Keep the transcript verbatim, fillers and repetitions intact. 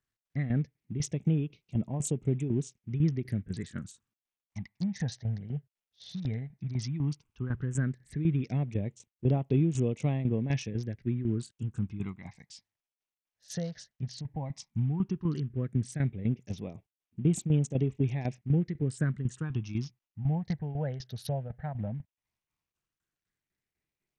And this technique can also produce these decompositions. And interestingly, here it is used to represent three D objects without the usual triangle meshes that we use in computer graphics. six. It supports multiple important sampling as well. This means that if we have multiple sampling strategies, multiple ways to solve a problem,